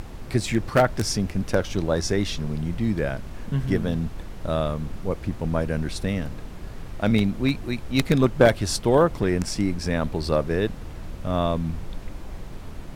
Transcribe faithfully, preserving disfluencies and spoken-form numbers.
because you're practicing contextualization when you do that, mm-hmm. given um, what people might understand. I mean, we, we you can look back historically and see examples of it. Um,